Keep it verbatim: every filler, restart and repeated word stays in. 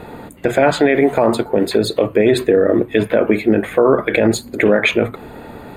The fascinating consequences of Bayes' theorem is that we can infer against the direction of current.